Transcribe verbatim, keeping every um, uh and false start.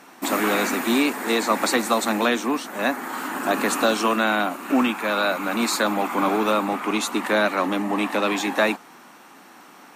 S'arriba des d'aquí, és el passeig dels anglesos, eh? Aquesta zona única de, de Niça, molt coneguda, molt turística, realment bonica de visitar.